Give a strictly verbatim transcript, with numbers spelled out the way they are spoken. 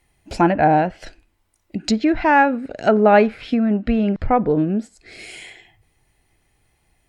planet Earth? Do you have a life human being problems?